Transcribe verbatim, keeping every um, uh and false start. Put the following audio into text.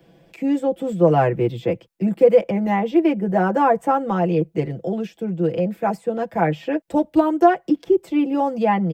iki yüz otuz dolar verecek. Ülkede enerji ve gıdada artan maliyetlerin oluşturduğu enflasyona karşı toplamda iki trilyon yen